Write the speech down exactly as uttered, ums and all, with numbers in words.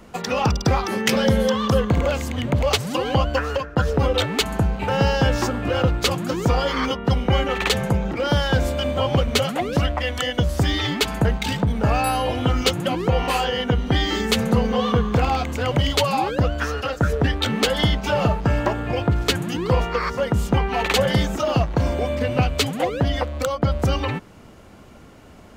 Glock got me playing, they press me, bust some motherfuckers with it. Nash and better talk, cause I ain't looking winner. Blasting, I'm a nut, drinking in the sea, and getting high on the lookout for my enemies. Don't wanna die, tell me why, cause the stress is getting major. A buck fifty across the face with my razor. What can I do but be a thug until I'm